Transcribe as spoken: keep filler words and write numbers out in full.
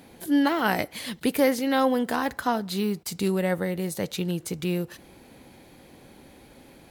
It's not. Because, you know, when God called you to do whatever it is that you need to do,